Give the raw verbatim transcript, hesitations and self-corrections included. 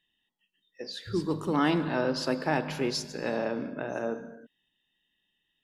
As Hugo Klein, a psychiatrist, um, uh,